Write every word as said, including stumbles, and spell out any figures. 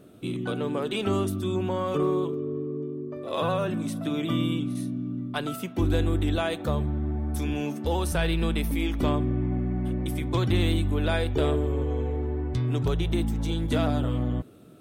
But nobody knows tomorrow. All with stories. And if people they know they like them, to move outside they know they feel calm. If you go there you go light up. Nobody there to ginger.